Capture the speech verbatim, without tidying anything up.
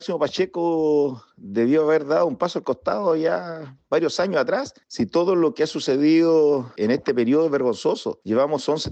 Pacheco debió haber dado un paso al costado ya varios años atrás, si todo lo que ha sucedido en este periodo es vergonzoso. Llevamos once